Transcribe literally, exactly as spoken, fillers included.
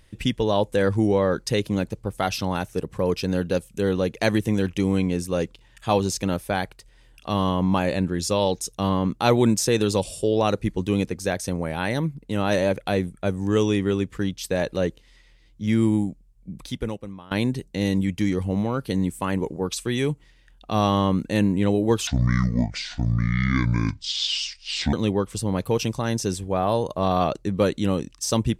People out there who are taking like the professional athlete approach, and they're def- they're like everything they're doing is like, how is this going to affect um, my end result? Um, I wouldn't say there's a whole lot of people doing it the exact same way I am. You know, I I I've really really preached that like you keep an open mind and you do your homework and you find what works for you. Um, and you know, what works for me works for me, and it's certainly worked for some of my coaching clients as well. Uh, but you know, some people